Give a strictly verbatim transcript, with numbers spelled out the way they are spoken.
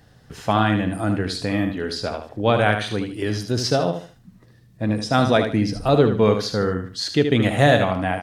define and understand yourself. What actually is the self? And it sounds like these other books are skipping ahead on that